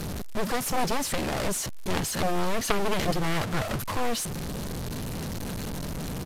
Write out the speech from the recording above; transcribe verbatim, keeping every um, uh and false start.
we've got some ideas for you guys. Yes, I'm really excited to get into that, but of course,